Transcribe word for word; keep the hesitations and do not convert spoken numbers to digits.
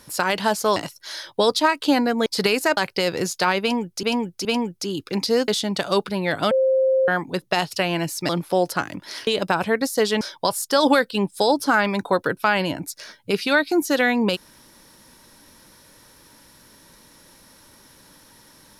Side hustle myth. We'll chat candidly. Today's objective is diving, diving, diving deep into the addition to opening your own firm with Beth Diana Smith full-time about her decision while still working full-time in corporate finance. If you are considering making